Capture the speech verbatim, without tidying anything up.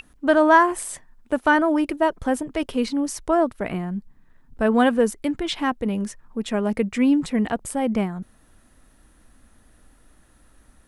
But alas, the final week of that pleasant vacation was spoiled for Anne by one of those impish happenings which are like a dream turned upside down.